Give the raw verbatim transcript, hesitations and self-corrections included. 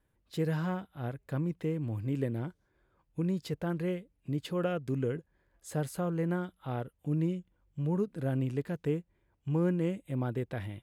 ᱪᱮᱨᱦᱟ ᱟᱨ ᱠᱟᱹᱢᱤᱛᱮᱭ ᱢᱩᱦᱱᱤ ᱞᱮᱱᱟ ᱾ ᱩᱱᱤ ᱪᱮᱛᱟᱱᱨᱮ ᱱᱤᱪᱷᱚᱲᱟ ᱫᱩᱞᱟᱹᱲ ᱥᱟᱨᱥᱟᱣ ᱞᱮᱱᱟ ᱟᱨ ᱩᱱᱤ ᱢᱩᱲᱩᱫ ᱨᱟᱹᱱᱤ ᱞᱮᱠᱟᱛᱮ ᱢᱟᱹᱱ ᱮ ᱮᱢᱟᱫᱮ ᱛᱟᱦᱮᱸ ᱾